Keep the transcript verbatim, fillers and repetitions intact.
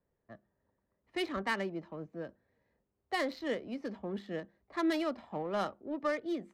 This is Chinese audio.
非常大的一笔投资。但是与此同时，他们又投了 Uber Eats